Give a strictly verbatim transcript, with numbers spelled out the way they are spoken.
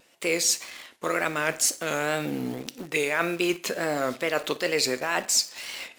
tests programats d'àmbit per a totes les edats